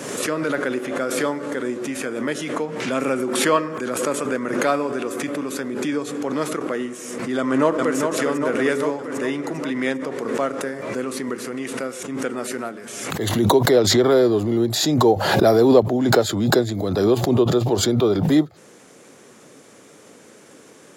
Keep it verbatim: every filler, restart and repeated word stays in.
de la calificación crediticia de México, la reducción de las tasas de mercado de los títulos emitidos por nuestro país y la menor percepción de riesgo de incumplimiento por parte de los inversionistas internacionales. Explicó que al cierre de dos mil veinticinco la deuda pública se ubica en cincuenta y dos punto tres por ciento del P I B.